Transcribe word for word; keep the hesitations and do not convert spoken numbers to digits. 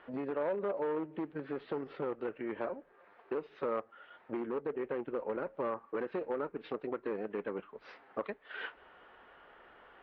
These are all the O L T P systems uh, that you have. Yes, uh, we load the data into the O LAP. Uh, when I say O LAP, it's nothing but the data warehouse. Okay.